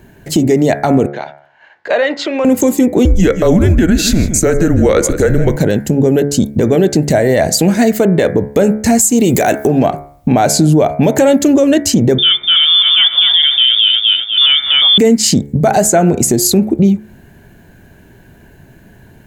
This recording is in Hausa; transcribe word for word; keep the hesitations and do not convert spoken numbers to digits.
ake gani a Amurka. Ƙarancin manufofin ƙungiya a wurin da rashin sadarwa a tsakanin makarantun gwamnati da gwamnatin tarayya sun haifar da babban tasiri ga al'umma masu zuwa. Makarantun gwamnati da ganci ba a samun isassun kuɗi